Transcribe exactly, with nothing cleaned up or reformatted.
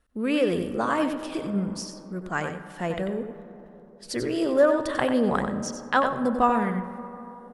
Really live kittens, replied Fido. Three little tiny ones, out in the barn.